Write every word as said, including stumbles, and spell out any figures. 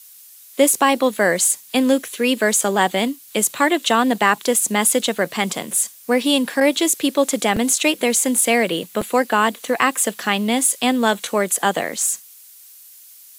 This Bible verse, in Luke three verse eleven, is part of John the Baptist's message of repentance, where he encourages people to demonstrate their sincerity before God through acts of kindness and love towards others.